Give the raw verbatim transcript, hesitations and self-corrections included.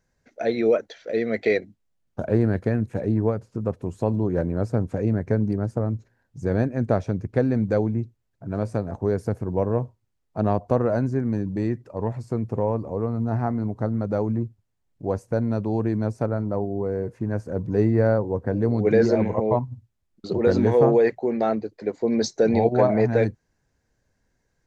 في اي وقت في اي مكان. في اي مكان في اي وقت تقدر توصل له. يعني مثلا في اي مكان دي مثلا زمان انت عشان تتكلم دولي، انا مثلا اخويا سافر بره، انا هضطر انزل من البيت اروح السنترال اقول لهم ان انا هعمل مكالمة دولي، واستنى دوري مثلا لو في ناس قبلية واكلمه الدقيقة ولازم هو برقم ولازم مكلفة. هو يكون عند التليفون مستني وهو احنا مكالمتك.